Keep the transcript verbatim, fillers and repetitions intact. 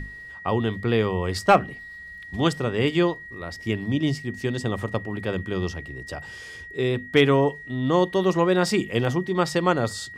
a un empleo estable. Muestra de ello las cien mil inscripciones en la oferta pública de empleo de Osakidetza. Eh, pero no todos lo ven así. En las últimas semanas